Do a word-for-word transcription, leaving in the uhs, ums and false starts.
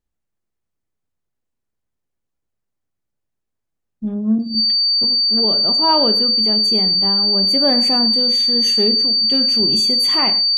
嗯，我的话我就比较简单，我基本上就是水煮，就煮一些菜，